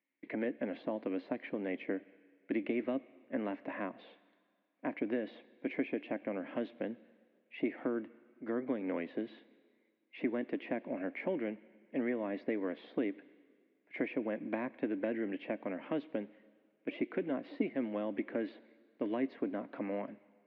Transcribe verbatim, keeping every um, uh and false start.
to commit an assault of a sexual nature, but he gave up and left the house. After this, Patricia checked on her husband. She heard gurgling noises. She went to check on her children and realized they were asleep. Patricia went back to the bedroom to check on her husband, but she could not see him well because the lights would not come on.